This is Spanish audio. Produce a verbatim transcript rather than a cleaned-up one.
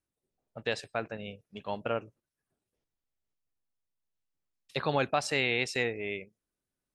No te hace falta ni, ni comprarlo. Es como el pase ese de,